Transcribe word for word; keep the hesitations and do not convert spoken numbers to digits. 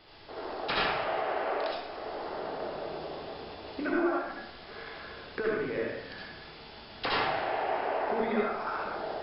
You know what? Don't forget. Booyah.